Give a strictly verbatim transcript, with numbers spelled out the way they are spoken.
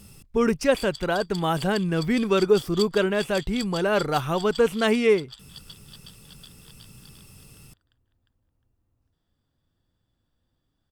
पुढच्या सत्रात माझा नवीन वर्ग सुरू करण्यासाठी मला राहावतच नाहीये!